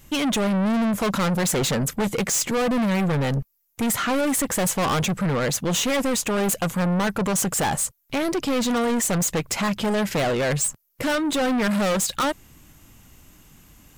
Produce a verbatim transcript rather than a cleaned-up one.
Enjoy meaningful conversations with extraordinary women. These highly successful entrepreneurs will share their stories of remarkable success and occasionally some spectacular failures. Come join your host on